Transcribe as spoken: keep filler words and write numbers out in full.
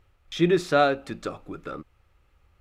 She decided to talk with them.